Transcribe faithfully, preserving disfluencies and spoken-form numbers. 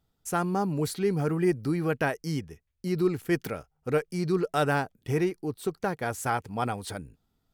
आसाममा मुस्लिमहरूले दुईवटा इद, इद उल फित्र र इद उल अदा धेरै उत्सुकताका साथ मनाउँछन्।